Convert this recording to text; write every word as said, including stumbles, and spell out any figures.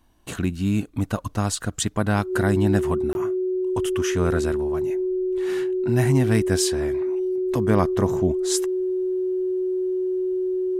lidí mi ta otázka připadá krajně nevhodná, odtušil rezervovaně. Nehněvejte se, to byla trochu st...